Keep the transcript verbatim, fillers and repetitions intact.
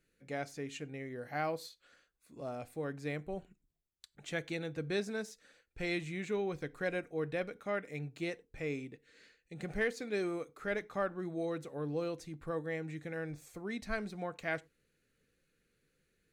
gas station near your house, uh, for example. Check in at the business, pay as usual with a credit or debit card, and get paid. In comparison to credit card rewards or loyalty programs, you can earn three times more cash